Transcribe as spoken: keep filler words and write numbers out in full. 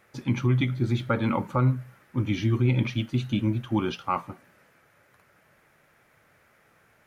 entschuldigte sich bei den Opfern und die Jury entschied sich gegen die Todesstrafe.